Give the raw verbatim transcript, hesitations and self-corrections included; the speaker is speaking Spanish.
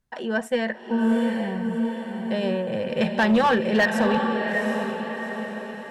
iba a ser un eh, español, el arzobispo